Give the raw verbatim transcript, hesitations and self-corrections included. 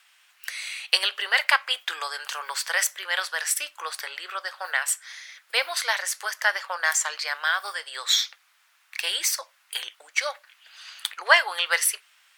En el primer capítulo, dentro de los tres primeros versículos del libro de Jonás, vemos la respuesta de Jonás al llamado de Dios. ¿Qué hizo? Él huyó. Luego, en el versículo